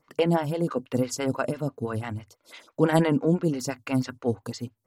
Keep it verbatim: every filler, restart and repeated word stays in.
enää helikopterissa, joka evakuoi hänet, kun hänen umpilisäkkeensä puhkesi.